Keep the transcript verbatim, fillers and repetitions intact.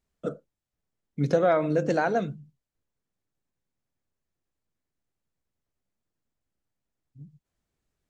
متابع عملات العالم.